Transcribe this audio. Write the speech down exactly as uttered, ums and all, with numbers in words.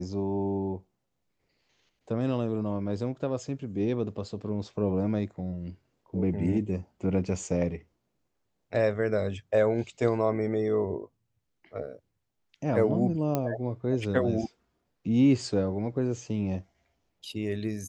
o. Também não lembro o nome, mas é um que tava sempre bêbado, passou por uns problemas aí com, com Uhum. bebida durante a série. É verdade. É um que tem um nome meio. É, É o o nome Ubi, lá, alguma acho que coisa, é o Ubi, mas. Isso, é alguma coisa assim, é. que eles